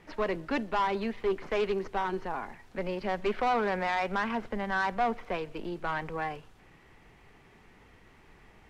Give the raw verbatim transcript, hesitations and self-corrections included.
It's what a good buy you think savings bonds are. Benita, before we were married, my husband and I both saved the E-bond way.